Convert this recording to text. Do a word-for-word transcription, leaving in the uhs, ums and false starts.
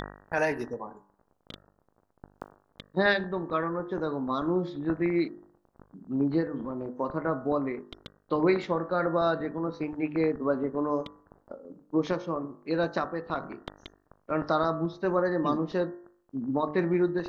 ফেলাই যেতে পারে। হ্যাঁ একদম, কারণ হচ্ছে দেখো মানুষ যদি নিজের মানে কথাটা বলে তবেই সরকার বা যে কোনো সিন্ডিকেট বা যে কোনো প্রশাসন এরা চাপে থাকে, কারণ তারা বুঝতে পারে যে মানুষের মতের বিরুদ্ধে